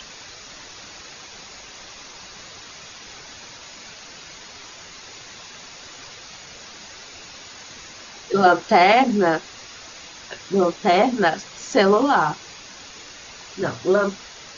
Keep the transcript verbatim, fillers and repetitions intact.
Lanterna, lanterna, celular. Não, lan-